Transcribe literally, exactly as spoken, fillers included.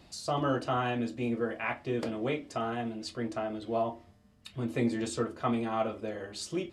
summertime as being a very active and awake time, and the springtime as well, when things are just sort of coming out of their sleep